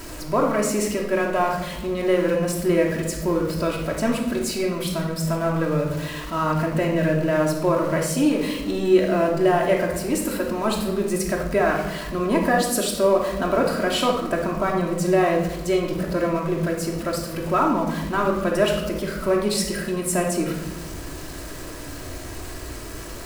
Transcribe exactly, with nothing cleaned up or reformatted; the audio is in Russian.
Сбор в российских городах Unilever и Nestlé критикуют тоже по тем же причинам, что они устанавливают а, контейнеры для сбора в России, и а, для экоактивистов это может выглядеть как пиар. Но мне кажется, что, наоборот, хорошо, когда компания выделяет деньги, которые могли пойти просто в рекламу, на вот поддержку таких экологических инициатив.